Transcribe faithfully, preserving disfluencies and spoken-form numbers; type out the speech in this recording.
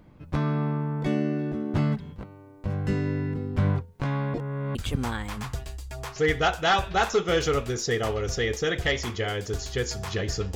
Your mind. See, that, that that's a version of this scene I want to see. Instead of Casey Jones, it's just Jason